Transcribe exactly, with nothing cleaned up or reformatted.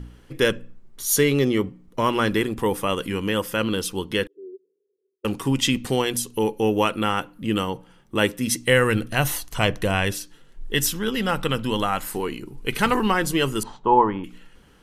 that saying in your online dating profile that you're a male feminist will get some coochie points or, or whatnot, you know, like these Aaron F type guys, it's really not going to do a lot for you. It kind of reminds me of the story